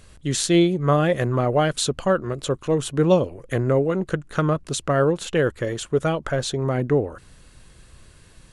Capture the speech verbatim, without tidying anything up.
You see, my and my wife's apartments are close below, and no one could come up the spiral staircase without passing my door.